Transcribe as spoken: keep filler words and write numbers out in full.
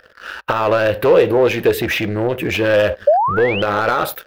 Ale to je dôležité si všimnúť, že bol nárast